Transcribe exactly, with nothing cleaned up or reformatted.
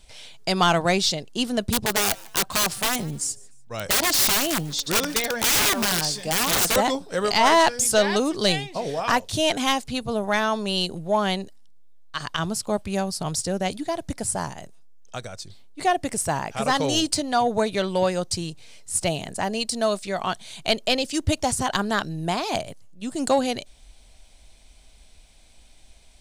in moderation. Even the people that I call friends. Right. That has changed. Really? Very oh my God. That, absolutely. Oh wow. I can't have people around me. One, I, I'm a Scorpio, so I'm still that. You got to pick a side. I got you. You got to pick a side because I need to know where your loyalty stands. I need to know if you're on. And, and if you pick that side, I'm not mad. You can go ahead and.